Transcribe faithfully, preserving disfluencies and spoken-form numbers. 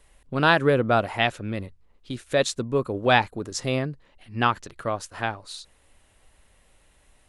When I had read about a half a minute, he fetched the book a whack with his hand and knocked it across the house.